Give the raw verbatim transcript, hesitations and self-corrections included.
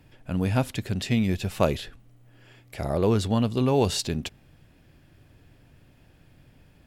and we have to continue to fight. Carlow is one of the lowest in